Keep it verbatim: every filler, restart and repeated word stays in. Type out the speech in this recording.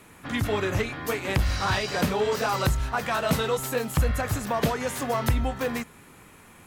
People that hate waiting, I ain't got no dollars. I got a little sense, and Texas my lawyer, so I'm removing these